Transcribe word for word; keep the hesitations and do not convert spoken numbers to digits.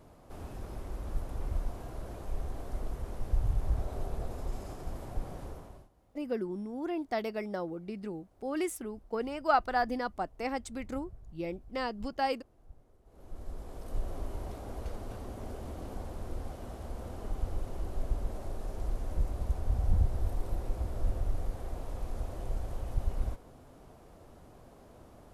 ಅಧಿಕಾರಿಗಳು ನೂರೆಂಟ್ ತಡೆಗಳ್ನ ಒಡ್ಡಿದ್ರು ಪೊಲೀಸ್ರು ಕೊನೆಗೂ ಅಪರಾಧಿನ ಪತ್ತೆ ಹಚ್ಬಿಟ್ರು. ಎಂಟ್ನೇ ಅದ್ಭುತ ಇದು.